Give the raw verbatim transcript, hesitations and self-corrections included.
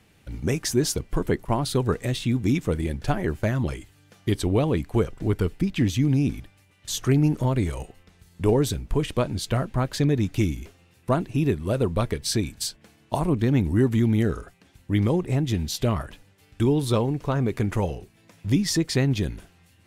and makes this the perfect crossover S U V for the entire family. It's well equipped with the features you need: streaming audio, doors and push-button start proximity key, front heated leather bucket seats, auto-dimming rearview mirror, remote engine start, dual zone climate control, V six engine,